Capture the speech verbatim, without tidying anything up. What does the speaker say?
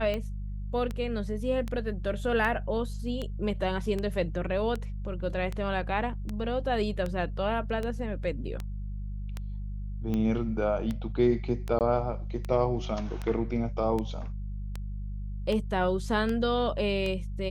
vez, porque no sé si es el protector solar o si me están haciendo efecto rebote, porque otra vez tengo la cara brotadita, o sea, toda la plata se me perdió. Mierda, ¿y tú qué, qué estabas, qué estabas usando? ¿Qué rutina estabas usando? Estaba usando este